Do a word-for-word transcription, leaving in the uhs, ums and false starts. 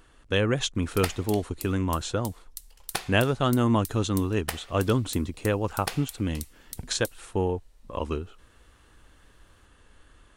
They arrest me first of all for killing myself. Now that I know my cousin lives, I don't seem to care what happens to me, except for others.